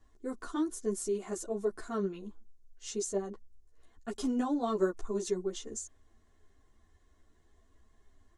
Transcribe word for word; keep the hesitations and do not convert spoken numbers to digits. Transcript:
"Your constancy has overcome me," she said. "I can no longer oppose your wishes."